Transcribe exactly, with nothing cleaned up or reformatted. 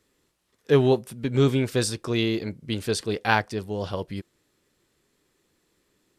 it will moving physically and being physically active will help you